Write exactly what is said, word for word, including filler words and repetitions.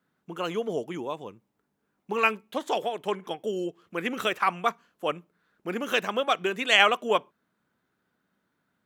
มึงกำลังยุ่งโมโหกูอยู่วะฝนมึงกำลังทดสอบความอดทนของกูเหมือนที่มึงเคยทำปะฝนเหมือนที่มึงเคยทำเมื่อแบบเดือนที่แล้วแล้วกูแบบ